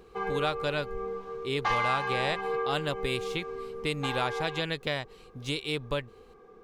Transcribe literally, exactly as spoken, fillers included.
पूरा करग। एह् बड़ा गै अनअपेक्षत ते निराशाजनक ऐ जे एह् बड्ड